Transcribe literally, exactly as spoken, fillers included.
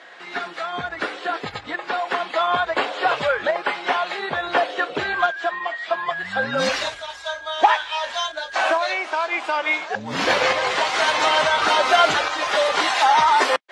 Sorry, sorry, sorry.